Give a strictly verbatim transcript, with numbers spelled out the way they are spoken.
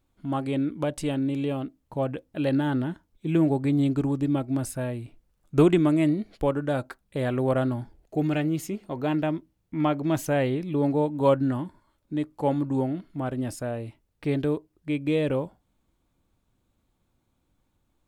magin Batian, Nilion kod Lenana, iluongo gi nying ruodhi mag Maasai. Dhoudi mang'eny pod odak e alworano. Kuom ranyisi, oganda mag Maasai luongo godno ni "kom duong' mar Nyasaye", kendo gigero